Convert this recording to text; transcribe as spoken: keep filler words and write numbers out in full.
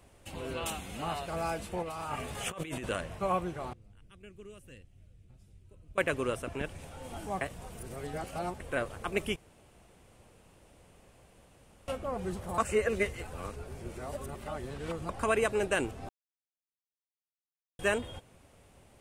মাছ কালাই ছোলা সবই দিতে হয়। সবই খাওয়া। আপনার গরু আছে? কয়টা গরু আছে আপনার? আপনি কি খাবারই আপনি দেন দেন